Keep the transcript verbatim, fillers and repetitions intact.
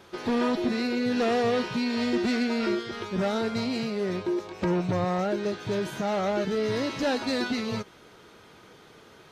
त्रिलोकी भी रानी तो मालक सारे जग दी।